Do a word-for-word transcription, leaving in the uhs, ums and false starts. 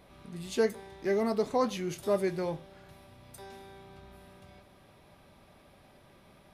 Widzicie, jak, jak ona dochodzi już prawie do...